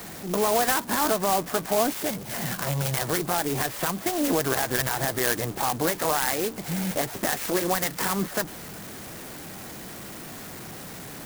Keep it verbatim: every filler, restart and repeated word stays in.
blow it up out of all proportion. I mean, everybody has something he would rather not have aired in public, right? Especially when it comes to